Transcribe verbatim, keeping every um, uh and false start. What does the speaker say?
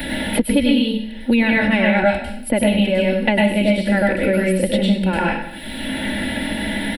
"It's a pity we aren't higher up," said Andy as he edged the carpet Grace's attention pot.